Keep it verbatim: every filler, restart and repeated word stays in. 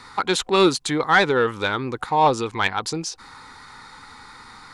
not disclosed to either of them the cause of my absence.